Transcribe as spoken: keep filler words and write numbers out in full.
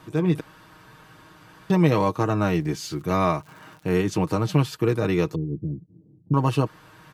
痛みに痛みはわからないですが、えー、いつも楽しませてくれてありがとうございます。この場所は